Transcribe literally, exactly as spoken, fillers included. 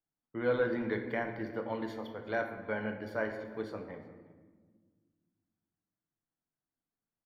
Realizing that Kent is the only suspect left, Bernard decides to question him.